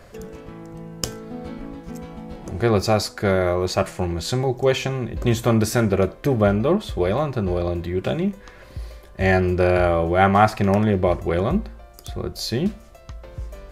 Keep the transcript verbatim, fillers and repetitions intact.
Okay, let's ask, uh, let's start from a simple question. It needs to understand there are two vendors, Wayland and Wayland-Yutani. And uh, I'm asking only about Wayland. So let's see.